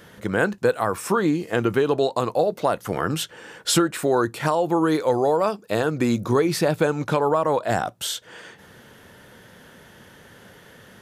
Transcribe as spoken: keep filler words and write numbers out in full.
Recommend that are free and available on all platforms. Search for Calvary Aurora and the Grace F M Colorado apps.